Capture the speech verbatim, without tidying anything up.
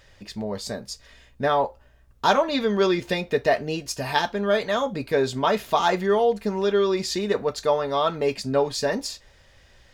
makes more sense. Now, I don't even really think that that needs to happen right now, because my five-year-old can literally see that what's going on makes no sense.